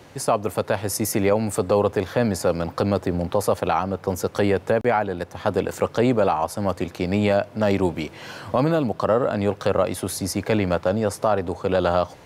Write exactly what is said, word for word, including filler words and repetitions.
رئيس عبد الفتاح السيسي اليوم في الدورة الخامسة من قمة منتصف العام التنسيقية التابعة للاتحاد الإفريقي بالعاصمة الكينية نيروبي، ومن المقرر أن يلقي الرئيس السيسي كلمة يستعرض خلالها